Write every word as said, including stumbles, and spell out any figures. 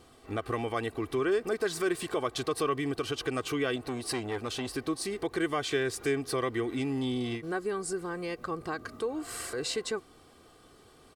na promowanie kultury, no i też zweryfikować, czy to, co robimy troszeczkę na czuja, intuicyjnie w naszej instytucji, pokrywa się z tym, co robią inni. Nawiązywanie kontaktów sieciowych.